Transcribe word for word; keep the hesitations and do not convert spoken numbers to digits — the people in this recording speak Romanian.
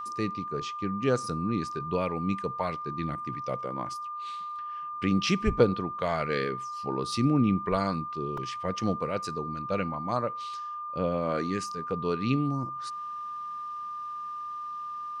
Estetică și chirurgia sânului este doar o mică parte din activitatea noastră. Principiul pentru care folosim un implant și facem operație de augmentare mamară este că dorim